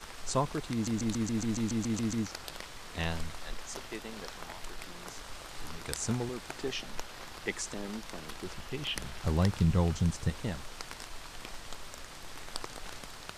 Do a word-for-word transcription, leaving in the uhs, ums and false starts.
Socrates and anticipating that Hermocrates would make a similar petition, extend by anticipation a like indulgence to him.